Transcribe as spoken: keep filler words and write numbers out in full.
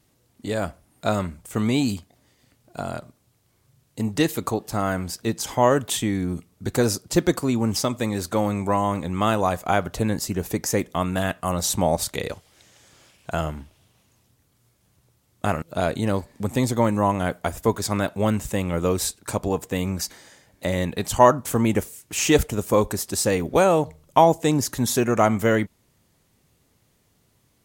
Yeah. Um, for me, uh, in difficult times, it's hard to, because typically when something is going wrong in my life, I have a tendency to fixate on that on a small scale. Um, I don't, uh, you know, when things are going wrong, I, I focus on that one thing or those couple of things, and it's hard for me to f- shift the focus to say, well, all things considered, I'm very